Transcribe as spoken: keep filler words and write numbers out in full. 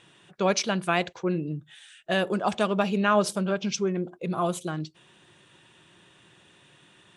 deutschlandweit Kunden äh, und auch darüber hinaus von deutschen Schulen im, im Ausland.